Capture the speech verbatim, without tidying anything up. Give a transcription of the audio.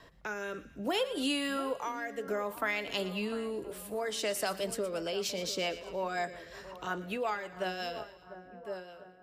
Um, when you are the girlfriend and you force yourself into a relationship, or um, you are the the